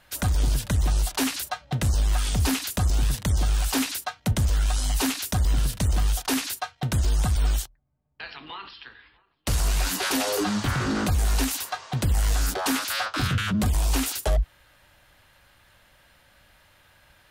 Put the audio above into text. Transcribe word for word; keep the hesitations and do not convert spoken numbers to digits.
That's a monster.